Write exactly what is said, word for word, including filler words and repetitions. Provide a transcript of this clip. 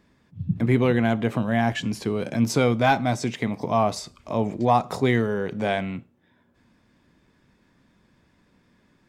and people are going to have different reactions to it. And so that message came across a lot clearer than